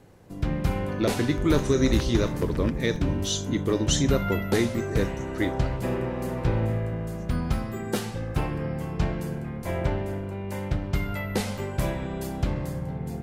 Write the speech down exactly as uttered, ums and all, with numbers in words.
La película fue dirigida por Don Edmonds y producida por David F. Friedman.